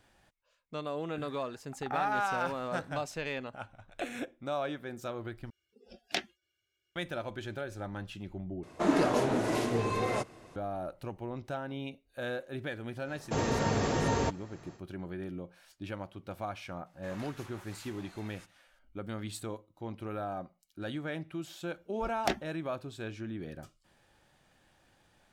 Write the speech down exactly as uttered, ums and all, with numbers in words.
No, no, uno e no gol, senza i Bagnets, ah! va serena. No, io pensavo perché... Ovviamente la coppia centrale sarà Mancini con Burro. Va troppo lontani. Eh, ripeto, Maitland Niles è interessante perché potremo vederlo, diciamo, a tutta fascia, eh, molto più offensivo di come l'abbiamo visto contro la, la Juventus. Ora è arrivato Sergio Oliveira.